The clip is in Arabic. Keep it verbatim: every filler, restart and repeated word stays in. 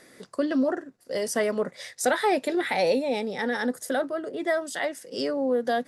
الكل مُر آآ سيمُر. بصراحة هي كلمة حقيقية، يعني أنا أنا كنت في الأول باقول له: "إيه ده؟" ومش عارف إيه وده